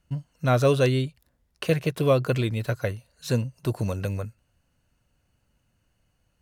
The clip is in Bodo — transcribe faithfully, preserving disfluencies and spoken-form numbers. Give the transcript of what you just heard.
नाजावजायै खेरखेथुआ गोरलैनि थाखाय जों दुखु मोनदोंमोन।